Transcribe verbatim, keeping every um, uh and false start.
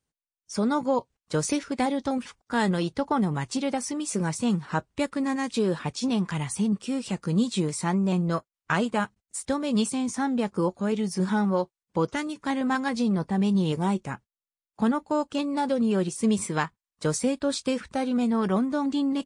その後、ジョセフ・ダルトン・フッカーのいとこのマチルダ・スミスがせんはっぴゃくななじゅうはちねんからせんきゅうひゃくにじゅうさんねんの間、勤めにせんさんびゃくを超える図版をボタニカルマガジンのために描いた。この貢献などによりスミスは女性として二人目のロンドン・リンネッ